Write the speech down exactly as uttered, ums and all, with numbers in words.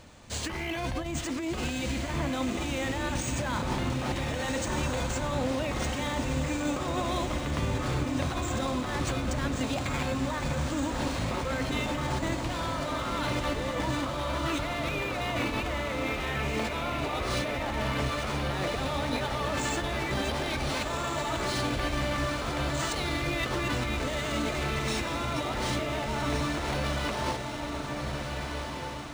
Ain't no place to be if you plan on being a star. Let me tell you, it's always kind of cool. The boss don't mind sometimes if you're acting like a fool. Working at the car. Oh, yeah, yeah, yeah. Come on, yeah. Come on, y'all, sing it with me. Come on, sing it with me, yeah, yeah. Come on, yeah.